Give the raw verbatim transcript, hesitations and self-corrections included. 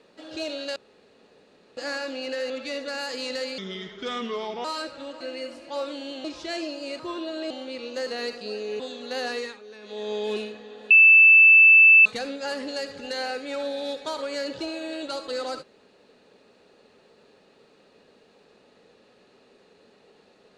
كلا آمن يجبى إليه ثمرات رزقا من شيء كل من لكنهم لا يعلمون كم أهلكنا من قرية بطرت